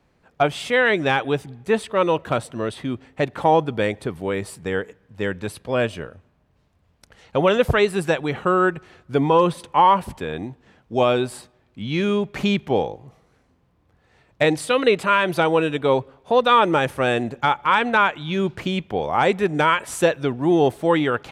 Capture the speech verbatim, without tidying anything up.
of sharing that with disgruntled customers who had called the bank to voice their, their displeasure. And one of the phrases that we heard the most often was, "You people." And so many times I wanted to go, hold on, my friend, uh, I'm not you people. I did not set the rule for your